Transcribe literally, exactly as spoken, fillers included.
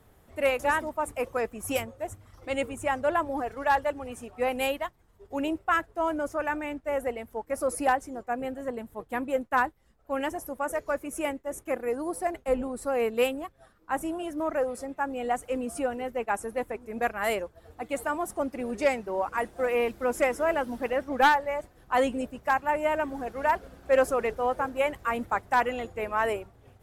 Entrega estufas ecoeficientes, beneficiando a la mujer rural del municipio de Neira. Un impacto no solamente desde el enfoque social, sino también desde el enfoque ambiental, con unas estufas ecoeficientes que reducen el uso de leña, asimismo reducen también las emisiones de gases de efecto invernadero. Aquí estamos contribuyendo al el proceso de las mujeres rurales, a dignificar la vida de la mujer rural, pero sobre todo también a impactar en el tema de